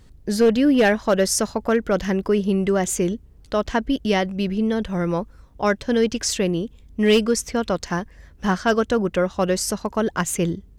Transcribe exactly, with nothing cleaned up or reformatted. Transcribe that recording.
যদিও ইয়াৰ সদস্যসকল প্ৰধানকৈ হিন্দু আছিল, তথাপি ইয়াত বিভিন্ন ধৰ্ম, অৰ্থনৈতিক শ্ৰেণী, নৃগোষ্ঠীয় তথা ভাষাগত গোটৰ সদস্যসকল আছিল।